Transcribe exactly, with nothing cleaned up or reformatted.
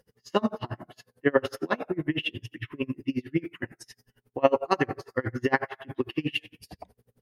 Sometimes there are slight revisions between these reprints, while others are exact duplications.